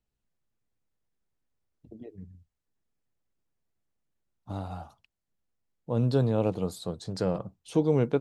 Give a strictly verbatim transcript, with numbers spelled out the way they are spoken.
얘기를. 아, 완전히 알아들었어. 진짜 소금을